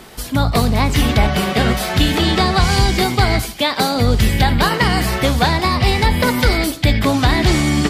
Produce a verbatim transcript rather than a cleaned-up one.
も同じだけど君が王女僕が王子様なんて笑えなさすぎて困る